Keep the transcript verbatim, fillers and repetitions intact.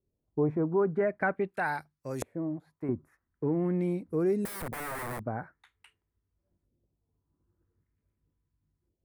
Òṣogbo jẹ́ kápítà Ọ̀ṣun State, òun ni orílẹ̀-èdè Yorùbá.